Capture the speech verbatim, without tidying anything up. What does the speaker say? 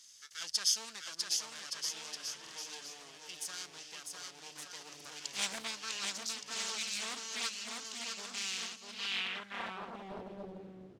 Altsasun eta altsasun eta pizza maiteatza gurumete gurumete eguneko eguneko